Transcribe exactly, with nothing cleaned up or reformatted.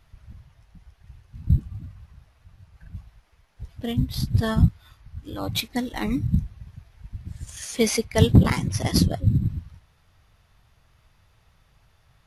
prints the logical and physical plans as well.